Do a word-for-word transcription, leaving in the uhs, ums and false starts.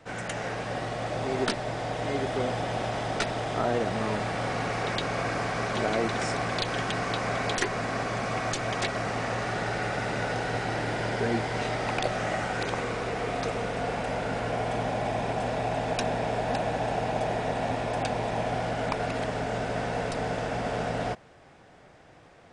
Maybe, maybe so. I don't know. Lights. Brake.